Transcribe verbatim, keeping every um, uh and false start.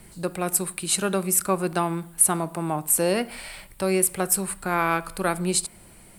do placówki Środowiskowy Dom Samopomocy. To jest placówka, która w mieście